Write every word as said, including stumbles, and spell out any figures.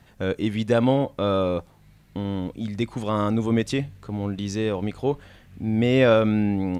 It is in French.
Euh, évidemment, euh, on, il découvre un nouveau métier, comme on le disait hors micro, mais euh,